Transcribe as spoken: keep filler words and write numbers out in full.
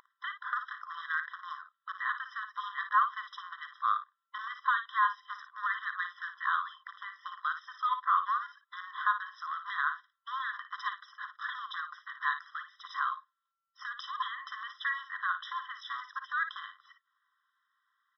Mysteries about true histories with your kids.